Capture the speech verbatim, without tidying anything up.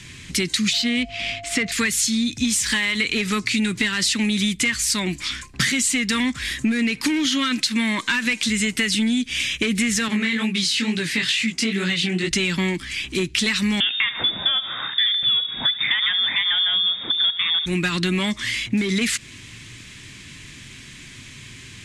touché. Cette fois-ci, Israël évoque une opération militaire sans précédent menée conjointement avec les États-Unis et désormais l'ambition de faire chuter le régime de Téhéran est clairement bombardement, mais les